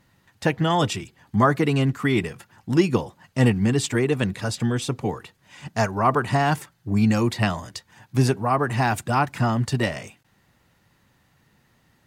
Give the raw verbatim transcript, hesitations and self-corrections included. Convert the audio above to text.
Technology, marketing and creative, legal, and administrative and customer support. At Robert Half, we know talent. Visit robert half dot com today.